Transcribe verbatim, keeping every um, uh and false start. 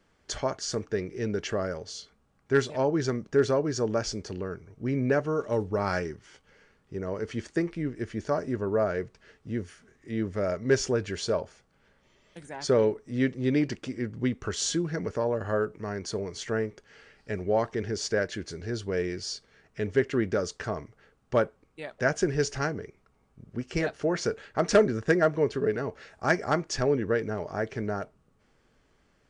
taught something in the trials. There's yeah. always a there's always a lesson to learn. We never arrive. You know, if you think you if you thought you've arrived, you've you've uh, misled yourself. Exactly. So you you need to keep, we pursue him with all our heart, mind, soul, and strength, and walk in his statutes and his ways, and victory does come. But yeah. that's in his timing. We can't yep. force it. I'm telling you, the thing I'm going through right now, I, I'm telling you right now, I cannot